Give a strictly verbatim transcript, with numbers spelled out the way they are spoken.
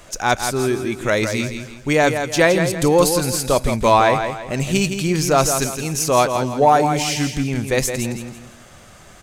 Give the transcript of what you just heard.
It's absolutely crazy. We have James Dawson stopping by, and he gives us some insight on why you should be investing